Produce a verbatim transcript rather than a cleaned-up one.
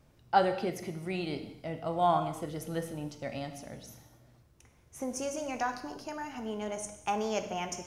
other kids could read it along instead of just listening to their answers. Since using your document camera, have you noticed any advantages